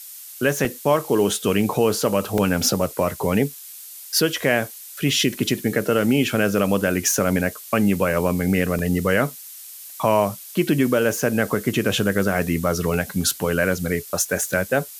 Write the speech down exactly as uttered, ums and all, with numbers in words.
Lesz egy parkoló sztorink, hol szabad, hol nem szabad parkolni. Szöcske frissít kicsit minket arra, mi is van ezzel a Model X-szel, aminek annyi baja van, meg miért van ennyi baja. Ha ki tudjuk bele szedni, akkor kicsit esetleg az i dé Buzzról nekünk spoilerez, mert épp azt tesztelte.